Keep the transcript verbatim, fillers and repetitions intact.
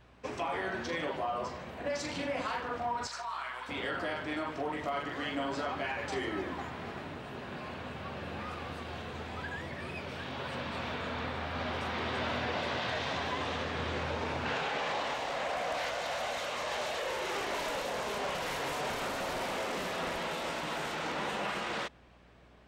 Fired potato bottles and execute a high-performance climb with the aircraft in a forty-five degree nose-up attitude.